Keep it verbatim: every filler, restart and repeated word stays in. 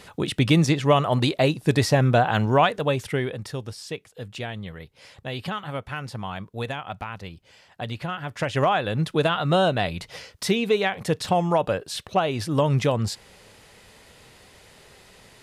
which begins its run on the eighth of December and right the way through until the sixth of January. Now, you can't have a pantomime without a baddie, and you can't have Treasure Island without a mermaid. T V actor Tom Roberts plays Long John's